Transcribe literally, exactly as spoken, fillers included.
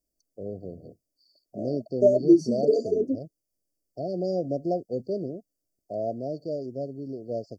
ओहो हो। नहीं तो तो आप मुझे इसी फ्लैट तरह चाहिए था। हाँ मैं मतलब ओपन हूँ। आ, मैं क्या इधर भी ले- रह